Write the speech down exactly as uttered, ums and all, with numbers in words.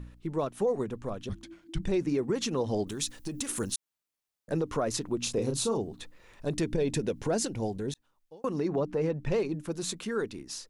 He brought forward a project to pay the original holders the difference and the price at which they had sold, and to pay to the present holders only what they had paid for the securities.